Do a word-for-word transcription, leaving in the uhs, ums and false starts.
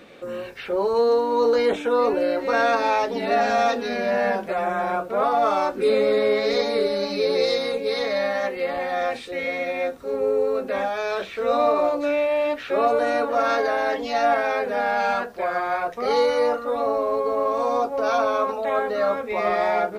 Шули, шули, баня, не побеги, куда шули, шули, баня, как ты руку там молю.